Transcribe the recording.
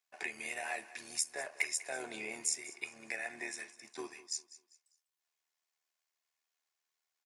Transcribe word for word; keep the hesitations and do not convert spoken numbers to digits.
primera alpinista estadounidense en grandes altitudes.